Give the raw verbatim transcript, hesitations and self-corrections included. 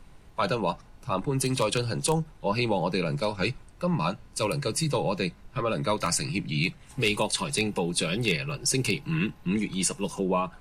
拜登話談判正在進行中，我希望我哋能夠喺今晚就能夠知道我哋係咪能夠達成協議。美國財政部長耶倫星期五五月二十六號話，